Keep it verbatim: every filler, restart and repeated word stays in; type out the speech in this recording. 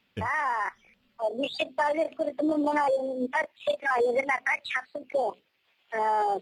Nah, nisyid talir kurutmu muna yung touch it na, yun na touch hapsun ko.